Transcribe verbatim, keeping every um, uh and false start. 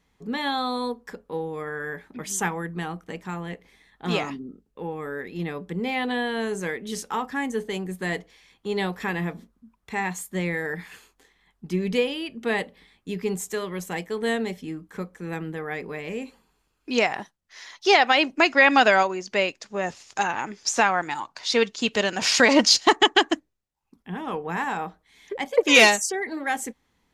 milk or or soured milk, they call it. Um, yeah. Or, you know, bananas or just all kinds of things that, you know, kind of have passed their due date, but you can still recycle them if you cook them the right way. Yeah. Yeah, my, my grandmother always baked with um, sour milk. She would keep it in the fridge. Oh, wow. I think there's yeah. certain recipes